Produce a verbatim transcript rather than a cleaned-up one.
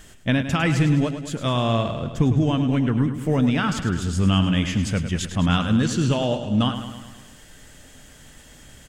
And it ties in what uh, to who I'm going to root for in the Oscars as the nominations have just come out. And this is all not